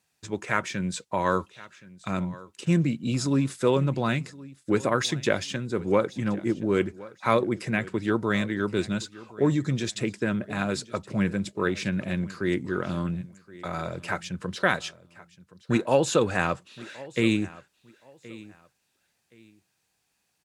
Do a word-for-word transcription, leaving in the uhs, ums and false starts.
captions are um, can be easily fill in the blank with our suggestions of what, you know, it would, how it would connect with your brand or your business, or you can just take them as a point of inspiration and create your own uh, caption from scratch. We also have a